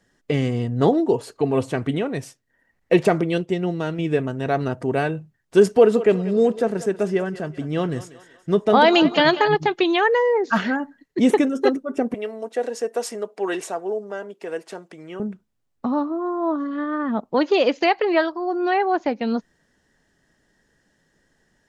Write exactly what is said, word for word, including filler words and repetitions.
En hongos, como los champiñones. El champiñón tiene umami de manera natural. Entonces, por eso que muchas recetas llevan champiñones. No tanto ¡Ay, me encantan los champiñones! Ajá. Y es que no es tanto por champiñón muchas recetas, sino por el sabor umami que da el champiñón. Oh, wow. Oye, estoy aprendiendo algo nuevo, o sea, yo no